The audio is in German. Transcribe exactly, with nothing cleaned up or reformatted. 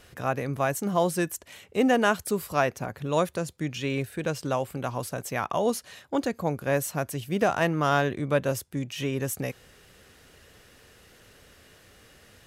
gerade im Weißen Haus sitzt. In der Nacht zu Freitag läuft das Budget für das laufende Haushaltsjahr aus und der Kongress hat sich wieder einmal über das Budget des nächsten